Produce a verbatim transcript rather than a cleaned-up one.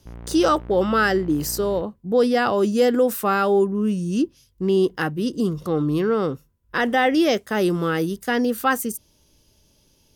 kí ọ̀pọ̀ máa lè sọ bóyá ọyẹ́ ló fa ooru yìí ni àbí nǹkan mìíràn. Adarí ẹ̀ka ìmọ̀ àyíká ní Fásitì